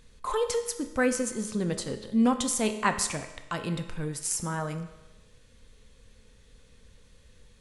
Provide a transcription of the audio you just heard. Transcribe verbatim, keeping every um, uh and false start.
Acquaintance with braces is limited, not to say abstract, I interposed, smiling.